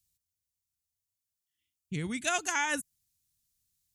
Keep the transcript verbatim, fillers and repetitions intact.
Here we go, guys.